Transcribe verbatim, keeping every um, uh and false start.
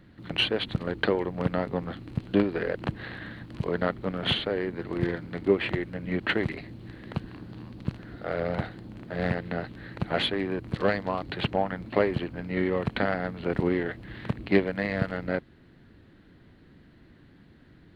consistently told them we're not going to do that. We're not going to say that we're negotiating a new treaty. Uh, and uh, I see that Raymont this morning plays it in the New York Times that we are giving in and that